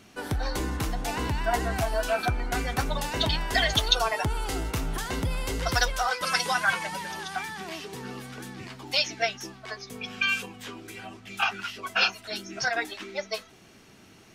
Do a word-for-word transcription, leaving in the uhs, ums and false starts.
Daisy plays. Daisy plays. What's on the birthday? Yes, Daisy.